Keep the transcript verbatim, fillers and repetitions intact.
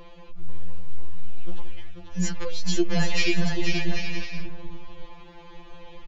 Запусти дальше.